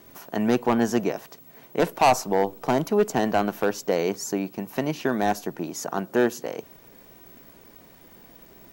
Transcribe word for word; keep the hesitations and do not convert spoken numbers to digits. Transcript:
and make one as a gift. If possible, plan to attend on the first day so you can finish your masterpiece on Thursday.